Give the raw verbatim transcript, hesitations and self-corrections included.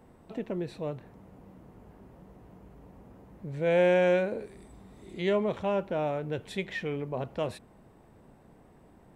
את המשרד. ויום אחד הנציג של התעשייה